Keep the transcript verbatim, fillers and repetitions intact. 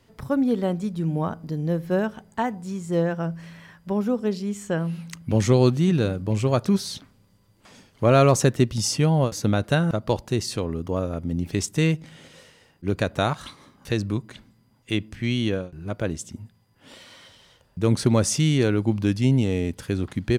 Premier lundi du mois de neuf heures à dix heures. Bonjour Régis. Bonjour Odile, bonjour à tous. Voilà, alors cette émission ce matin va porter sur le droit à manifester, le Qatar, Facebook et puis euh, la Palestine. Donc ce mois-ci, le groupe de Digne est très occupé